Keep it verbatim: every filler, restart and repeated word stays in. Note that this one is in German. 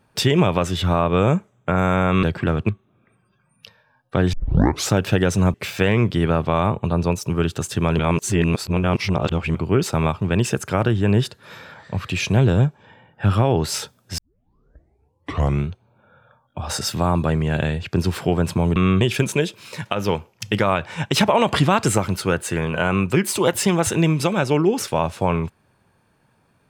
Thema, was ich habe, ähm, der Kühler wird, weil ich halt vergessen habe, Quellengeber war und ansonsten würde ich das Thema lieber sehen müssen und dann schon halt auch größer machen, wenn ich es jetzt gerade hier nicht auf die Schnelle heraus kann. Oh, es ist warm bei mir, ey. Ich bin so froh, wenn es morgen... Nee, ich find's nicht. Also, egal. Ich habe auch noch private Sachen zu erzählen. Ähm, willst du erzählen, was in dem Sommer so los war von...